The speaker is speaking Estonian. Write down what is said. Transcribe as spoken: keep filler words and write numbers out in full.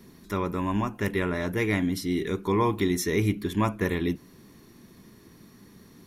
Tavad oma materjale ja tegemisi ökoloogilise ehitusmaterjali